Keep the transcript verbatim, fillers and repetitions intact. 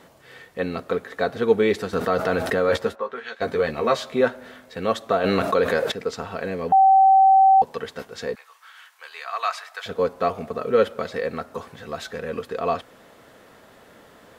ennakko. Eli käytössä kun viisitoista taitaa nyt käydä, jos tuo tyhjäkääntyveinä laskia, se nostaa ennakko, eli sieltä saadaan enemmän moottorista, että se ei mene liian alas. Ja sitten jos se koittaa humpata ylöspäin se ennakko, niin se laskee reilusti alas.